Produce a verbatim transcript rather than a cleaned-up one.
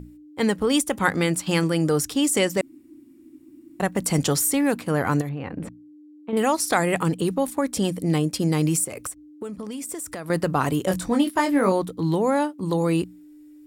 And the police departments handling those cases, they had a potential serial killer on their hands. And it all started on April fourteenth, nineteen ninety-six, when police discovered the body of twenty-five-year-old Laura Lori